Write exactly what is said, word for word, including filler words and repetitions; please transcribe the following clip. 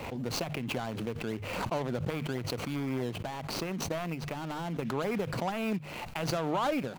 the second Giants victory over the Patriots a few years back. Since then, he's gone on to great acclaim as a writer.